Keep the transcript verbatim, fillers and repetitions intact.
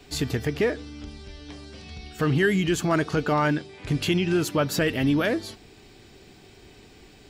certificate. From here, you just want to click on continue to this website anyways.